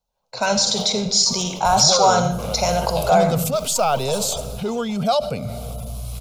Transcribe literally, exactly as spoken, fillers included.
constitutes the Aswan Botanical Garden. And the flip side is, who are you helping?